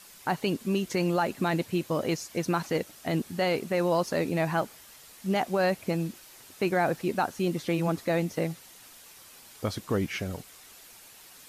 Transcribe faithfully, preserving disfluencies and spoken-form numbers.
I think meeting like-minded people is, is massive, and they, they will also, you know, help network and figure out if you, that's the industry you want to go into. That's a great shout.